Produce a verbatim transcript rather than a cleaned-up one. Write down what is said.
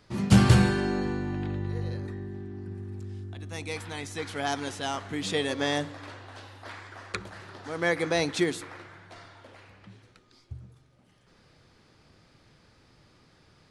I'd like to thank X ninety-six for having us out. Appreciate it, man. We're American Bang. Cheers.